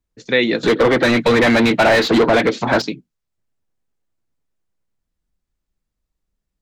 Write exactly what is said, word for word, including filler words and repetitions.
estrellas. Yo creo que también podrían venir para eso y ojalá que fuera así.